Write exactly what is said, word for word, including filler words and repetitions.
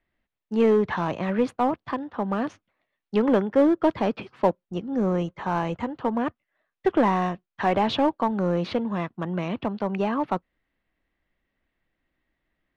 Như thời Aristotle, Thánh Thomas, những luận cứ có thể thuyết phục những người thời Thánh Thomas, tức là thời đa số con người sinh hoạt mạnh mẽ trong tôn giáo và